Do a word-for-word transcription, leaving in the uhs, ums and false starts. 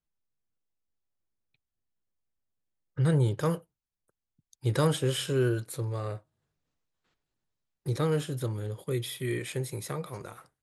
那你当，你当时是怎么，你当时是怎么会去申请香港的啊？